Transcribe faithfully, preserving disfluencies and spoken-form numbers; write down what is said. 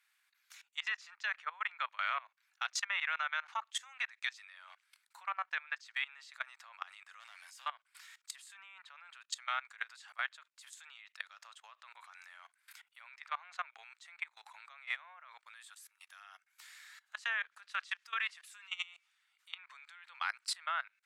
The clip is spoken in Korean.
이제 진짜 겨울인가 봐요. 아침에 일어나면 확 추운 게 느껴지네요. 코로나 때문에 집에 있는 시간이 더 많이 늘어나면서 집순이인 저는 좋지만 그래도 자발적 집순이일 때가 더 좋았던 것 같네요. 영디도 항상 몸 챙기고 건강해요 라고 보내주셨습니다. 사실 그쵸, 집돌이 집순이인 분들도 많지만